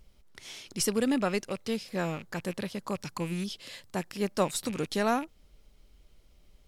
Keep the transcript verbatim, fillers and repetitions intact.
Když se budeme bavit o těch katetrech jako takových, tak je to vstup do těla,